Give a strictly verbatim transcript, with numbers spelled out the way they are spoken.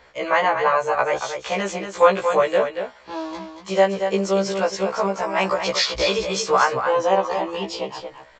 in meiner Blase, aber ich kenne sie, Freunde, Freunde, die dann in so eine Situation kommen und sagen, mein Gott, jetzt stell dich nicht so an, sei doch kein Mädchen.